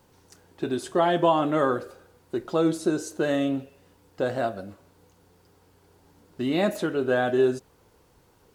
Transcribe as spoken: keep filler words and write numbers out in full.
to describe on earth the closest thing to heaven? The answer to that is